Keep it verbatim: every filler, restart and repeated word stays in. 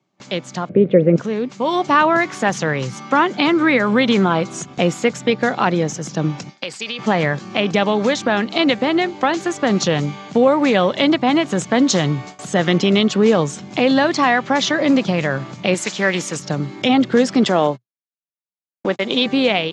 Its top features include full power accessories, front and rear reading lights, a six-speaker audio system, a C D player, a double wishbone independent front suspension, four-wheel independent suspension, seventeen inch wheels, a low tire pressure indicator, a security system, and cruise control. With an E P A